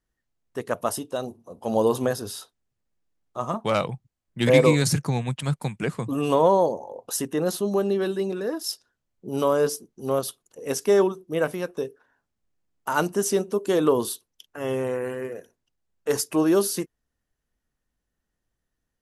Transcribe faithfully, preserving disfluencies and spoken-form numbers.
Te capacitan como dos meses. Ajá. Wow. Yo creí que iba a Pero ser como mucho más complejo. no, si tienes un buen nivel de inglés, no es, no es, es que, ul- mira, fíjate, antes siento que los eh, estudios sí